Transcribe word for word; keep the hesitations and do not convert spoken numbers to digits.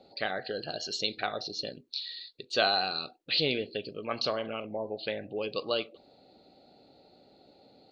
character that has the same powers as him. It's uh I can't even think of him. I'm sorry, I'm not a Marvel fanboy, but like